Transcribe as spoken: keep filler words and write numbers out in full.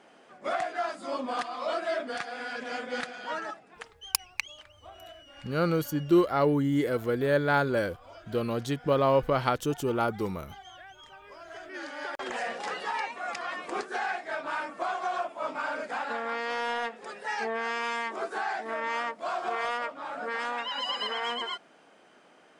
Nyɔnu si do awu ɣi evelia la le dɔnɔdzikpɔlawo ƒe hatsotso la dome.